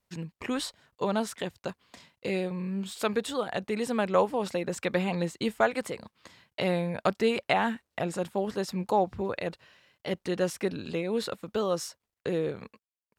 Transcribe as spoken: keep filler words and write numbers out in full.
plus underskrifter, øhm, som betyder, at det ligesom er et lovforslag, der skal behandles i Folketinget. Øh, og det er altså et forslag, som går på, at, at der skal laves og forbedres øh,